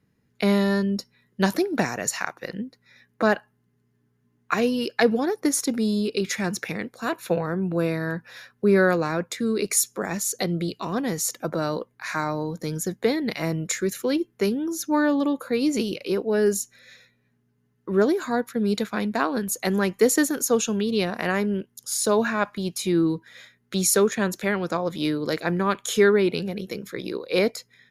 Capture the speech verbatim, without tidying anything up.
and nothing bad has happened, but I I wanted this to be a transparent platform where we are allowed to express and be honest about how things have been. And truthfully, things were a little crazy. It was really hard for me to find balance. And like, this isn't social media, and I'm so happy to be so transparent with all of you. Like, I'm not curating anything for you. It